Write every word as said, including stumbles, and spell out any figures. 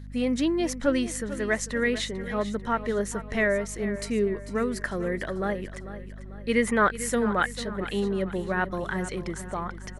The ingenious police of the Restoration held the populace of Paris into rose-colored light. It is not so much of an amiable rabble as it is thought.